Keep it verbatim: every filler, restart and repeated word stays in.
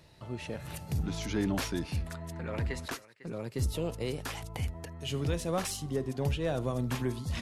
Recherche. Le sujet est lancé. Alors la question, alors la question est à la tête. Je voudrais savoir s'il y a des dangers à avoir une double vie.